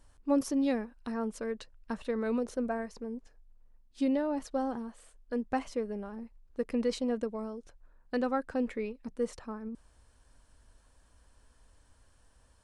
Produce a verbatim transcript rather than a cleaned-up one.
"Monseigneur," I answered, after a moment's embarrassment, "you know as well as, and better than I, the condition of the world, and of our country at this time.